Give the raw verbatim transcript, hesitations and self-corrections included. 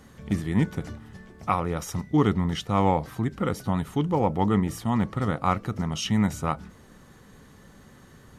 Izvinite, ali ja sam uredno uništavao flipere, stoni fudbala, boga mi i sve one prve arkadne mašine sa...